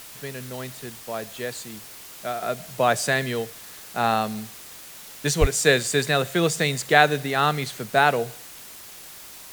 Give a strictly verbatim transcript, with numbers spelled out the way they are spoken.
been anointed by Jesse, uh, by Samuel. Um, this is what it says. It says, now the Philistines gathered the armies for battle.